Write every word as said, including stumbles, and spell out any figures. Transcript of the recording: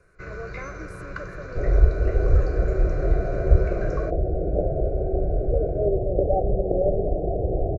I will not receive it from you.